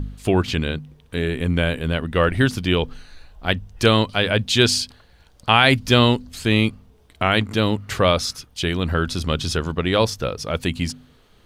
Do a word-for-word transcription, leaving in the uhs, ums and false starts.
fortunate in that in that regard. Here's the deal. I don't I, I just I don't think I don't trust Jalen Hurts as much as everybody else does. I think he's